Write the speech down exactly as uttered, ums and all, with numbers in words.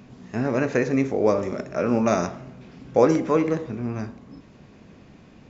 ya but then only for a while only [what] I don't know lah poly poly lah I don't know lah